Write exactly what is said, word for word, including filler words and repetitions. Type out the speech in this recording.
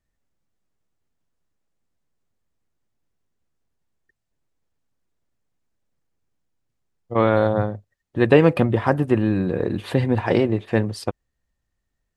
هو اللي دايما كان بيحدد ال- الفهم الحقيقي للفيلم الصراحة.